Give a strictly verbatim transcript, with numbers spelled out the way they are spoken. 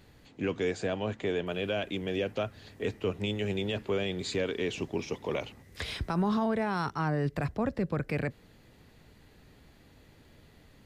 Y lo que deseamos es que de manera inmediata estos niños y niñas puedan iniciar eh, su curso escolar. Vamos ahora al transporte porque...